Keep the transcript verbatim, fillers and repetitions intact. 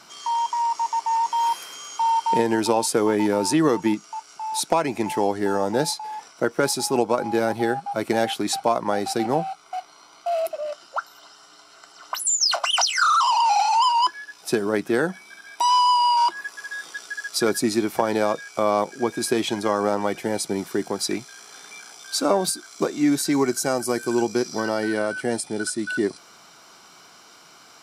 And there's also a uh, zero beat spotting control here on this. If I press this little button down here, I can actually spot my signal. That's it right there. So it's easy to find out uh, what the stations are around my transmitting frequency. So I'll let you see what it sounds like a little bit when I uh, transmit a C Q.